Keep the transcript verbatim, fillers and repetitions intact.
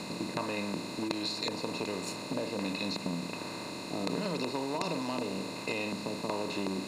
becoming used in some sort of measurement instrument. Uh, remember, there's a lot of money in psychology